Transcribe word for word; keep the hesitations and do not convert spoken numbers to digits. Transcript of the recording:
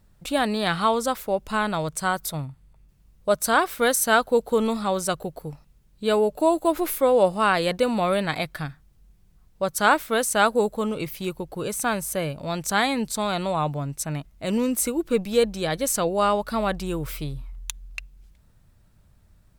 aduane a Hausafoɔ paa na wɔtaa tɔn. Wɔtaa frɛ saa koko no Hausa koko. Yɛwɔ koko foforɔ wɔ hɔ a yɛde mmɔre na ɛka. Wɔtaa frɛ saa koko no efie koko esiane sɛ wɔntaa ntɔn ɛno wɔ abɔntene. Ɛno nti wopɛ bi adi agye sɛ wo a woka wadeɛ wɔ fie.